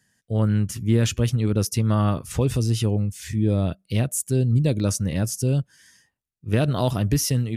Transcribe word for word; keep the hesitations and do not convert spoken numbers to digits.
Und wir sprechen über das Thema Vollversicherung für Ärzte, niedergelassene Ärzte, werden auch ein bisschen